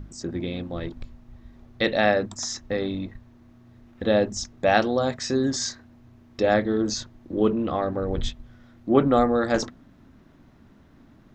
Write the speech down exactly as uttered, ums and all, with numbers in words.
to the game. Like it adds a it adds battle axes, daggers, wooden armor, which wooden armor has